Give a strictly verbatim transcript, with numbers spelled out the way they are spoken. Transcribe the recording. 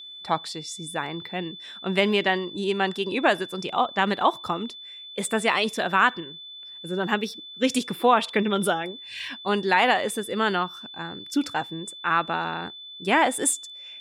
toxisch sie sein können. Und wenn mir dann jemand gegenüber sitzt und die auch, damit auch kommt, ist das ja eigentlich zu erwarten. Also dann habe ich richtig geforscht, könnte man sagen. Und leider ist es immer noch ähm, zutreffend. Aber ja, es ist